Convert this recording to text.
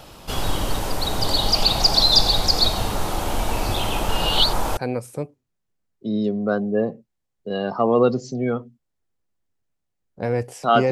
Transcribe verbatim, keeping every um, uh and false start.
Sen nasılsın? İyiyim ben de. Ee, havalar ısınıyor. Evet, bir Tatil